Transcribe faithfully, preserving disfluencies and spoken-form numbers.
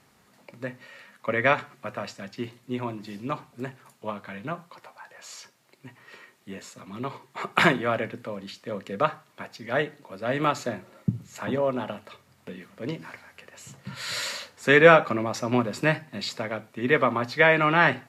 でこれが私たち日本人の、ね、お別れの言葉です、ね、イエス様の言われる通りしておけば間違いございません。さようなら と, ということになるわけです。それではこのマサもですね、従っていれば間違いのない